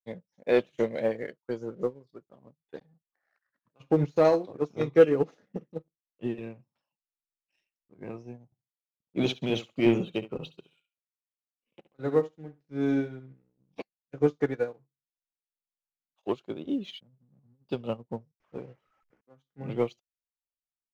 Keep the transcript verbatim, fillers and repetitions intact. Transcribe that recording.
É, é, tipo, é coisa deles, literalmente. É. Nós pomos sal, eles têm caril. Yeah. Por acaso é. E das comidas portuguesas, o que é que gostas? Olha, eu gosto muito de arroz de cabidela. Rosca de ixi, há muito tempo já não como. É, Gosto mas muito. gosto.